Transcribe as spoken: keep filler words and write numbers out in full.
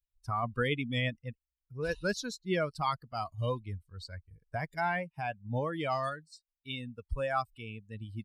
Tom Brady, man. And let, let's just, you know, talk about Hogan for a second. That guy had more yards in the playoff game than he